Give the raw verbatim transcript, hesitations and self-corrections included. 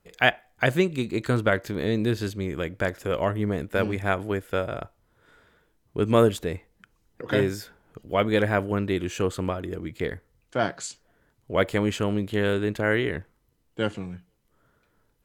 I I think it, it comes back to, and this is me, like back to the argument that mm. we have with uh with Mother's Day. Okay. Is why we gotta have one day to show somebody that we care. Facts. Why can't we show them we care the entire year? Definitely.